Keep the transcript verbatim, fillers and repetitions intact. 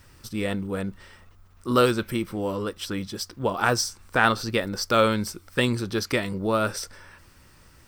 the end when loads of people are literally just, well, as Thanos is getting the stones, things are just getting worse.